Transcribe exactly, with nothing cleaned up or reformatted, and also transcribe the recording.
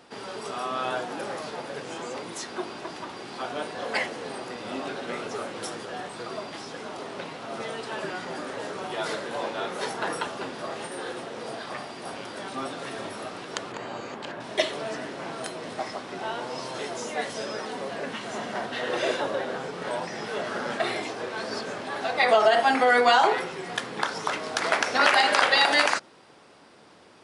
Okay, well that went very well.